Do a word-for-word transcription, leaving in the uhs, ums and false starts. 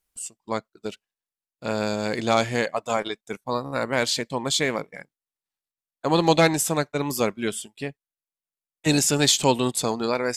kul hakkıdır, eee, ilahi adalettir falan. Abi her şey tonla şey var yani. Ama da modern insan haklarımız var biliyorsun ki. Her insanın eşit olduğunu savunuyorlar ve